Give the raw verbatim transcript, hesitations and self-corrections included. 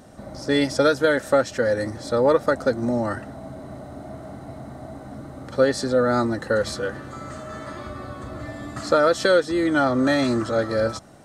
See, so that's very frustrating. So what if I click more? Places around the cursor. So it shows you, you know, names, I guess.